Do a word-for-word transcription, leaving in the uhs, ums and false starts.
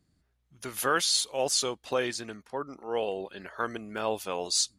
The verse also plays an important role in Herman Melville's